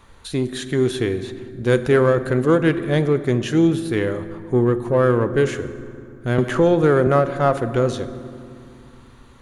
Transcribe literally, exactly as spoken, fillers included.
The excuse is that there are converted Anglican Jews there who require a bishop. I am told there are not half a dozen.